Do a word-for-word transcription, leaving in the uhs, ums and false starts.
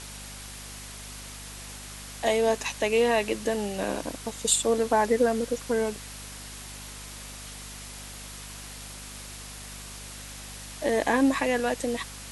ايوه تحتاجيها جدا في الشغل بعدين لما تتخرجي. اهم حاجه الوقت ان